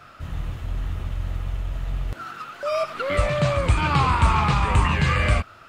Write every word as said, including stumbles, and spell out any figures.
Lost my mind, bro, yeah.